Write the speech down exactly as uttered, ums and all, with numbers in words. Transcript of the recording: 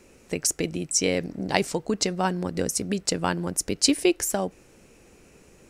expediție? Ai făcut ceva în mod deosebit, ceva în mod specific sau